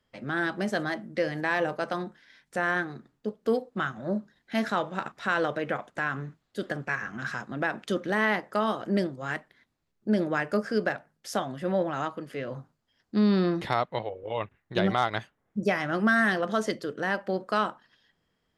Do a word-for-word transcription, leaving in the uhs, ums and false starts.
ใหญ่มากไม่สามารถเดินได้เราก็ต้องจ้างตุ๊กตุ๊กเหมาให้เขาพาพาเราไปดรอปตามจุดต่างๆอะค่ะเหมือนแบบจุดแรกก็หนึ่งวัดหนึ่งวัดก็คือแบบสองชั่วโมงแล้วอะคุณฟิลอืม ครับโอ้โหใหญ่มากนะใหญ่มากๆแล้วพอเสร็จจุดแรกปุ๊บก็